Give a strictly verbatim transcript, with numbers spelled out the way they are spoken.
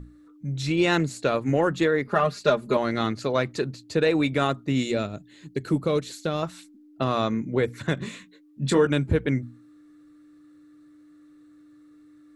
G M stuff, more Jerry Krause stuff going on. So like t- today we got the uh, the Kukoc stuff um, with Jordan and Pippen